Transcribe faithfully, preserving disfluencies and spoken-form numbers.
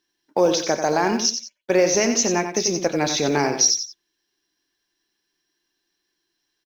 o els catalans presents en actes internacionals.